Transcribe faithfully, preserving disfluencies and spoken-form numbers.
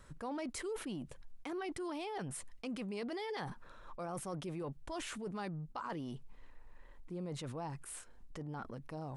Go my two feet and my two hands and give me a banana, or else I'll give you a push with my body." The image of Wax did not let go.